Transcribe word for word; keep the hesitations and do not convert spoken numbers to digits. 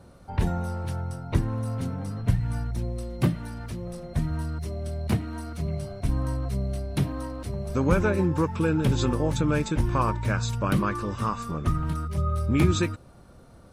The Weather in Brooklyn is an automated podcast by Michael Hoffman. Music